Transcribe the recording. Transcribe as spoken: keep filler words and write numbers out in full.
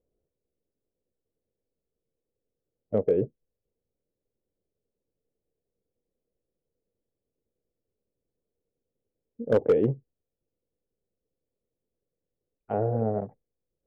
Ok. Ok. Ah,